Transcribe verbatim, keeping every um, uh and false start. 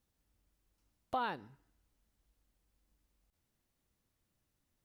半